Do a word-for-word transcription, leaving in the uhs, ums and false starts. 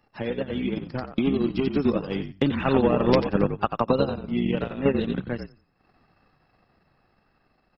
hay-adaha U N ka iyadoo ujeedadu ahayd in xal waara loo helo caqabadaha iyo yaraanada markaas